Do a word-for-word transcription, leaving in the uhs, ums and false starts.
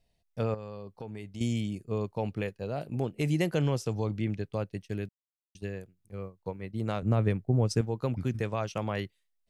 uh, comedii uh, complete, da? Bun, evident că nu o să vorbim de toate cele de uh, comedii, n-avem cum, o să evocăm câteva așa mai